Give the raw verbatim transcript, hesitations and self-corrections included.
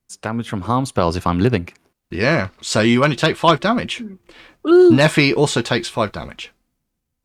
damage from harm spells if I'm living. Yeah, so you only take five damage. Ooh. Nephi also takes five damage.